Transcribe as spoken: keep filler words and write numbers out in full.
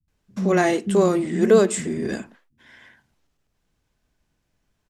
出来做娱乐区域。